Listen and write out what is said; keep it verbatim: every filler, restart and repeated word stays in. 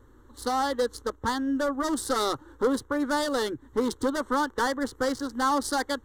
Side, it's the Ponderosa who's prevailing. He's to the front. Diver Space is now second.